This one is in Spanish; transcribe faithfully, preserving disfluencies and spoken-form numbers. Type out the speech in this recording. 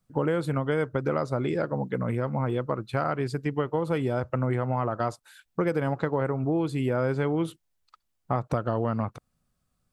colegio, sino que después de la salida como que nos íbamos ahí a parchar y ese tipo de cosas y ya después nos íbamos a la casa porque teníamos que coger un bus y ya de ese bus hasta acá, bueno, hasta